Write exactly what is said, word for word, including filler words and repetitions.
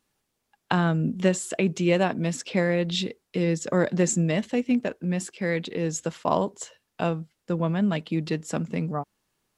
um, this idea that miscarriage is, or this myth, I think that miscarriage is the fault of the woman, like you did something wrong.